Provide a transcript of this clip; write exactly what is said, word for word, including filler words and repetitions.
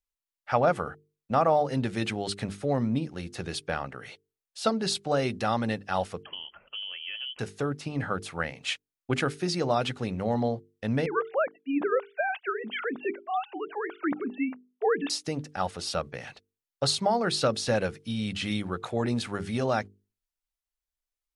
However, not all individuals conform neatly to this boundary. Some display dominant alpha to thirteen hertz range, which are physiologically normal and may reflect either a faster intrinsic oscillatory frequency or a distinct alpha subband. A smaller subset of E E G recordings reveal activity